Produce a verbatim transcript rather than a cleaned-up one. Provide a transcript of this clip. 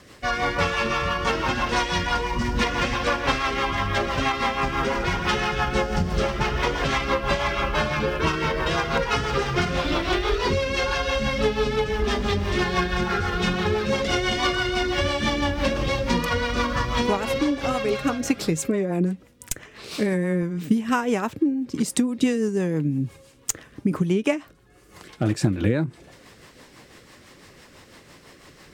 God aften og velkommen til Klezmerhjørnet. Øh, vi har i aften i studiet øh, min kollega Alexander Lager